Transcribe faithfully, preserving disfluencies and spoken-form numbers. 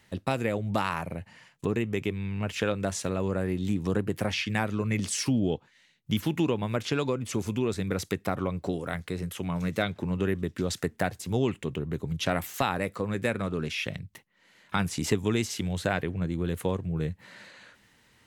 Il padre ha un bar, vorrebbe che Marcello andasse a lavorare lì, vorrebbe trascinarlo nel suo di futuro, ma Marcello Gori il suo futuro sembra aspettarlo ancora, anche se insomma è un'età in cui uno dovrebbe più aspettarsi molto, dovrebbe cominciare a fare, ecco, un eterno adolescente. Anzi, se volessimo usare una di quelle formule